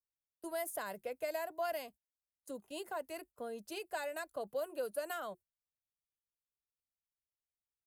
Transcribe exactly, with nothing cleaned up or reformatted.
तुवें सारकें केल्यार बरें, चुकींखातीर खंयचीय कारणां खपोवन घेवचों ना हांव.